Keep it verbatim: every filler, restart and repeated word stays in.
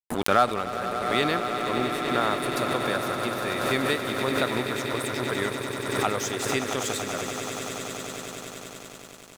ejecutará durante el año que viene, con una fecha tope hasta el quince de diciembre y cuenta con un presupuesto superior a los seiscientos sesenta mil.